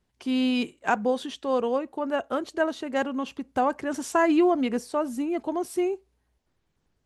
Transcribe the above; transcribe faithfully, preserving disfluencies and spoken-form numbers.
que a bolsa estourou e quando a- antes dela chegar no hospital, a criança saiu, amiga, sozinha. Como assim?